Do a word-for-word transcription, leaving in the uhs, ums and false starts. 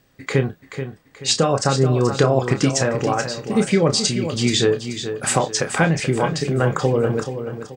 you can can start adding your darker detailed light. If you wanted to, you could use a, a felt tip pen if you wanted, and then colour in with